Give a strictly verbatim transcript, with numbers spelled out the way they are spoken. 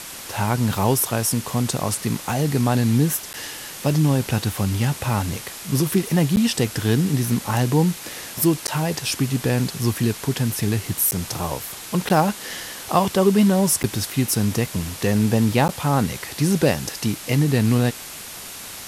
Tagen rausreißen konnte aus dem allgemeinen Mist, war die neue Platte von Japanik. So viel Energie steckt drin in diesem Album, so tight spielt die Band, so viele potenzielle Hits sind drauf. Und klar, auch darüber hinaus gibt es viel zu entdecken, denn wenn Japanik, diese Band, die Ende der Nuller